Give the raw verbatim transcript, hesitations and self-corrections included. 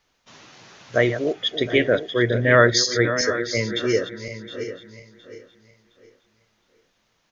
They walked together through the narrow streets of Tangier.